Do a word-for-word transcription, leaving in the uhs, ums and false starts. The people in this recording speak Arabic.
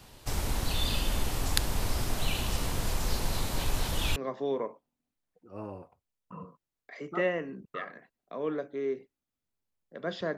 غفورة. اه. حيتان يعني اقول لك ايه يا باشا؟